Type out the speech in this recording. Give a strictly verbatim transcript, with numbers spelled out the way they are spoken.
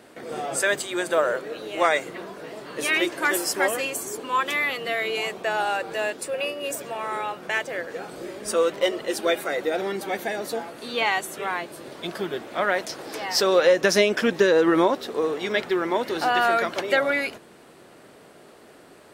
seventy U S dollar. Yeah. Why? Is yeah, it because it's smaller and there is, the the tuning is more better. So and it's Wi-Fi. The other one is Wi-Fi also. Yes, right. Included. All right. Yeah. So uh, does it include the remote? Or you make the remote, or is it a different uh, company? The re